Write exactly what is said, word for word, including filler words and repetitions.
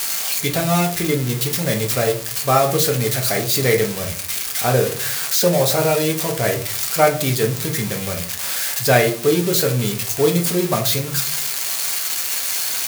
बिथाङा फिल्म दिन्थिफुंनायनिफ्राय बा बोसोरनि थाखाय जिरायदोंमोन आरो सोमावसारारि फावथाय क्रान्तिजों फैफिनदोंमोन, जाय बै बोसोरनि बयनिख्रुइ बांसिन